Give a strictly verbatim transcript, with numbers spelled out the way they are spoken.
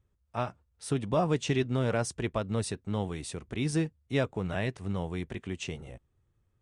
А судьба в очередной раз преподносит новые сюрпризы и окунает в новые приключения.